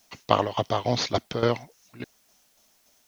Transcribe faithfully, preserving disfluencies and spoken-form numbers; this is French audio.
par leur apparence, la peur